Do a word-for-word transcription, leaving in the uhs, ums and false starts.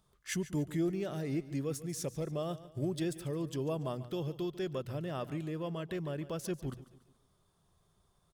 શું ટોક્યોની આ એક દિવસની સફરમાં હું જે સ્થળો જોવા માંગતો હતો તે બધાને આવરી લેવા માટે મારી પાસે પૂર